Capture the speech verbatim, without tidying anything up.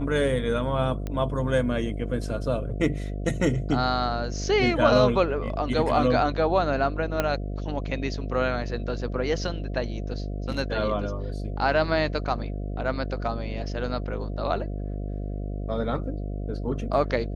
Hombre, le da más, más problemas ahí en qué pensar, ¿sabes? Ah, sí, bueno, por, aunque, aunque, aunque bueno, el hambre no era como quien dice un problema en ese entonces, pero ya son detallitos, son detallitos. Vale, vale, sí. Ahora me toca a mí, ahora me toca a mí hacer una pregunta, ¿vale? Adelante, te escucho. Ok.